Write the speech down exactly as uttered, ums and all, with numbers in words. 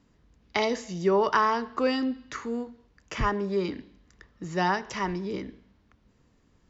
If you are going to come in, the come in.